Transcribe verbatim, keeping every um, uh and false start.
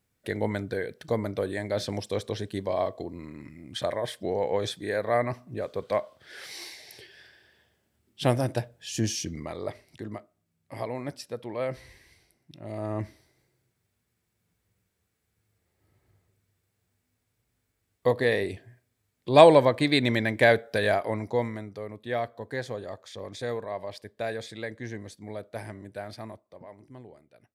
kommentoijien kanssa. Musta olisi tosi kivaa, kun Sarasvuo olisi vieraana. Ja tota, sanotaan, että syssymmällä. Kyllä mä haluan, että sitä tulee. Ää... Okei. Laulava Kivi-niminen käyttäjä on kommentoinut Jaakko Keso-jaksoon seuraavasti. Tämä ei ole silleen kysymys, että mulla ei tähän mitään sanottavaa, mutta mä luen tämän.